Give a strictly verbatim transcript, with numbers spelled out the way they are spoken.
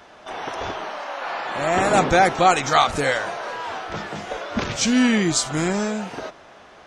And a back body drop there. Jeez, man.